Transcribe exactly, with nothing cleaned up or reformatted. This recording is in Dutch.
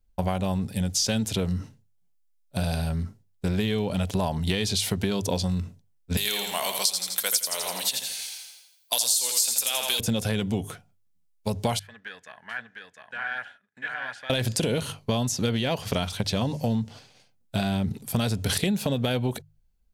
waar dan in het centrum um, de leeuw en het lam. Jezus verbeeldt als een leeuw, maar ook als een kwetsbaar lammetje. Als een soort centraal beeld in dat hele boek. Wat barst van de beeldtaal. Maar de beeldtaal. Daar, nu gaan we even terug, want we hebben jou gevraagd, Gert-Jan, om um, vanuit het begin van het Bijbelboek